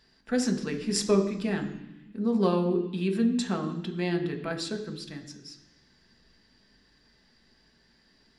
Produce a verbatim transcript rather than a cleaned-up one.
Presently he spoke again, in the low, even tone demanded by circumstances.